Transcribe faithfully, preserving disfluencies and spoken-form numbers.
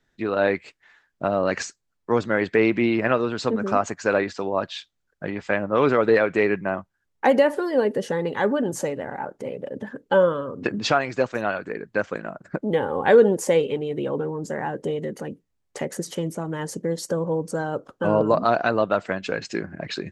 Do you like uh, like S- Rosemary's Baby? I know those are some of the hmm classics that I used to watch. Are you a fan of those, or are they outdated now? I definitely like The Shining. I wouldn't say they're outdated. The The Um, Shining is definitely not outdated. Definitely not. no, I wouldn't say any of the older ones are outdated. Like Texas Chainsaw Massacre still holds up. Oh, lo- Um, I, I love that franchise too, actually.